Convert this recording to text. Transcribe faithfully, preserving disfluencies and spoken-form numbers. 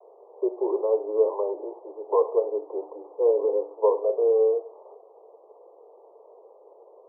People in Nigeria, my age is about two hundred twenty-seven, about another